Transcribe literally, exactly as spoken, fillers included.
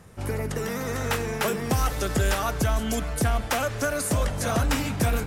बात जे आजा मुझा पे फिर सोचा नहीं कर